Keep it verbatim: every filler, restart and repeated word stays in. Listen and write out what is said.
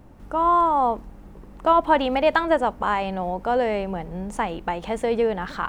ก็ก็พอดีไม่ได้ตั้งใจจะไปเนอะก็เลยเหมือนใส่ไปแค่เสื้อยืดนะคะ